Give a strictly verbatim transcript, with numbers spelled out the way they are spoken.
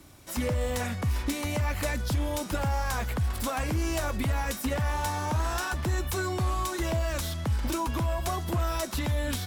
И я хочу так в твои объятия. Ты целуешь, другого плачешь.